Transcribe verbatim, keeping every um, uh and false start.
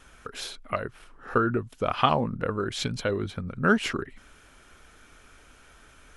I've heard of the hound ever since I was in the nursery.